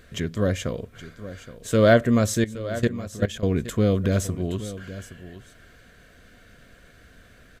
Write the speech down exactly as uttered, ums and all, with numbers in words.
your threshold. So after my signal hit my threshold at twelve decibels,